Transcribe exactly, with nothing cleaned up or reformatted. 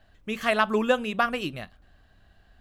มีใครรับรู้เรื่องนี้บ้างได้อีกเนี่ย